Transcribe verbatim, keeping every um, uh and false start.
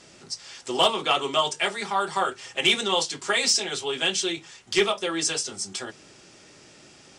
The love of God will melt every hard heart, and even the most depraved sinners will eventually give up their resistance and turn.